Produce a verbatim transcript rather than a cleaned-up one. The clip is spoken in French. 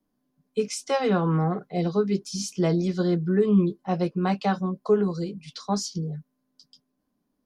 Extérieurement, elles revêtissent la livrée bleu nuit avec macarons colorés du Transilien.